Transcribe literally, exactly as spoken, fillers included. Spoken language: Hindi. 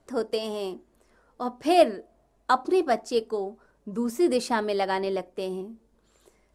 होते हैं और फिर अपने बच्चे को दूसरी दिशा में लगाने लगते हैं।